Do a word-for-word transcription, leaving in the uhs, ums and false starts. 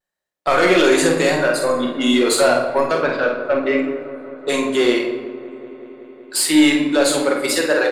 Ahora que lo dices, tienes razón. Y, y, o sea, ponte a pensar también en que si la superficie terrestre